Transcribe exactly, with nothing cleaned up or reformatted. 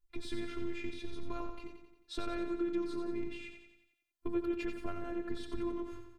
свешивающийся с балки. Сарай выглядел зловеще. Выключив фонарик и сплюнув,